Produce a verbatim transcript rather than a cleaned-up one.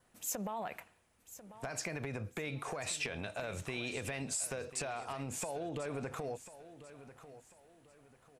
symbolic. That's going to be the big question of the events that uh, unfold over the course.